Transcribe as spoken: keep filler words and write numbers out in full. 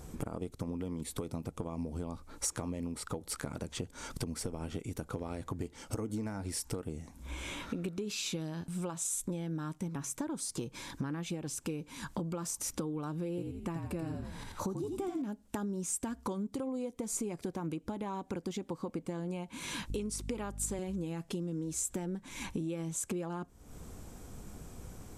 právě k tomuhle místu je tam taková mohyla z kamenů skautská, takže k tomu se váže i taková jakoby rodinná historie. Když vlastně máte na starosti manažersky oblast Toulavy, tak chodíte na ta místa, kontrolujete si, jak to tam vypadá, protože pochopitelně inspirace nějakým místem je skvělá.